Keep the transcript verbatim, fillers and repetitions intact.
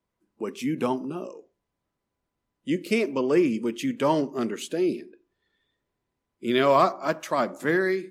what you don't know. You can't believe what you don't understand. You know, I, I try very